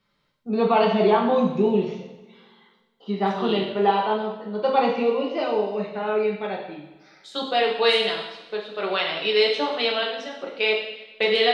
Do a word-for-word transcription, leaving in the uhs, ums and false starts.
Me parecería muy dulce. Quizás con el Sí, plátano. ¿No te pareció dulce o, o estaba bien para ti? súper buena, súper, súper buena. Y de hecho me llamó la atención porque pedí el